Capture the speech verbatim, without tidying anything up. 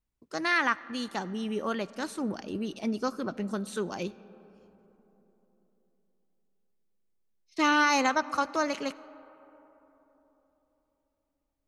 ก็น่ารักดีกับวีวีโอเลตก็สวยวีอันนี้ก็คือแบบเป็นคนสวยใช่แล้วแบบเขาตัวเล็ก